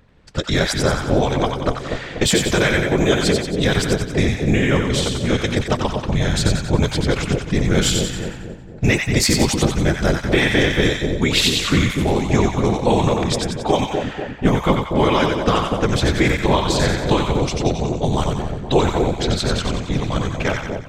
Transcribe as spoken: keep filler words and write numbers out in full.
iästään huolimatta. Ja syttäreiden kunniaksi järjestettiin New Yorkissa joitakin tapahtumia ja sen kunniaksi perustettiin myös nettisivusto nimeltä double-u double-u double-u piste wish three for yoko ono piste com, jonka voi laittaa tämmöiseen virtuaaliseen toivomuspuhun oman toivomuksensa ja se on ilmainen käyttö.